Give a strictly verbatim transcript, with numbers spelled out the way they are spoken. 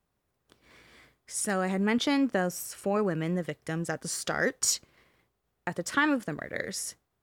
So I had mentioned those four women, the victims, at the start. At the time of the murders,